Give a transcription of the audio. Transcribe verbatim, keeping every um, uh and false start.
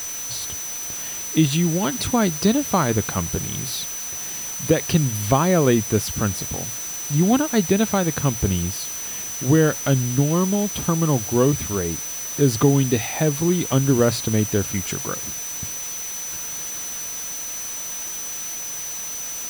is you want to identify the companies that can violate this principle. You want to identify the companies where a normal terminal growth rate is going to heavily underestimate their future growth.